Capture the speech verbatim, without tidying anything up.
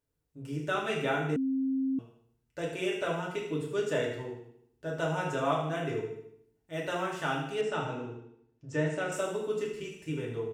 गीता में ज्ञान ॾिनो त केरु तव्हां खे कुझु बि चए थो त तव्हां जवाब न ॾियो ऐं तव्हां शांतीअ सां हलो जंहिं सां सभु कुझु ठीक थी वेंदो।